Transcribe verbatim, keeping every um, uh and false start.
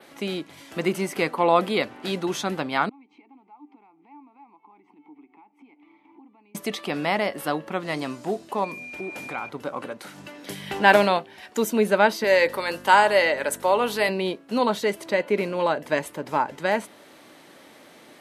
medicinske ekologije i Dušan Damjanović, jedan od autora veoma, veoma korisne publikacije Urbanističke mere za upravljanjem bukom u gradu Beogradu. Naravno, tu smo i za vaše komentare raspoloženi nula šest četiri nula dvesta dva dvesta.